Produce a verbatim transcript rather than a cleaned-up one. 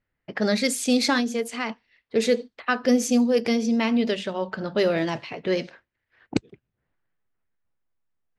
可能是新上一些菜，就是它更新会更新 menu 的时候，可能会有人来排队吧。